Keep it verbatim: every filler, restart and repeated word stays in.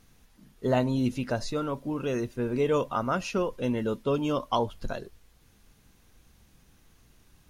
La nidificación ocurre de febrero a mayo en el otoño austral.